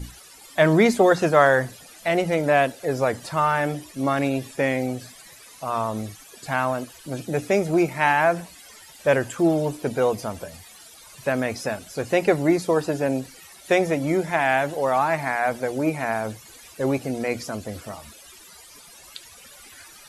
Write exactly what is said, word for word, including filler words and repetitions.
And resources are anything that is like time, money, things, um, talent, the, the things we have that are tools to build something, if that makes sense. So think of resources and things that you have or I have that we have that we can make something from.